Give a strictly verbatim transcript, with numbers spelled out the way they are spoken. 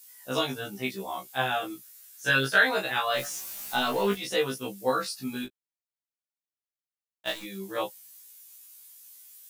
as long as it doesn't take too long. Um, so starting with Alex, uh, what would you say was the worst movie that you real